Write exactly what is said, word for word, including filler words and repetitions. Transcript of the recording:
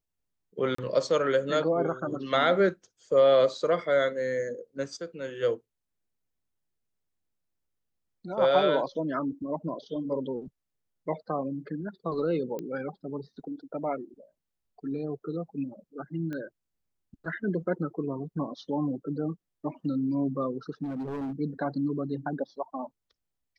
والآثار اللي هناك الأجواء الراقية مشهورة. والمعابد، فالصراحة يعني نسيتنا الجو. لا حلوة ف أسوان يا عم، احنا رحنا أسوان برضو. رحت على يمكن رحت قريب والله، رحت بس كنت تبع الكلية وكده، كنا رايحين احنا دفعتنا كلها رحنا أسوان وكده. رحنا النوبة وشفنا اللي هو البيت بتاعت النوبة دي، حاجة الصراحة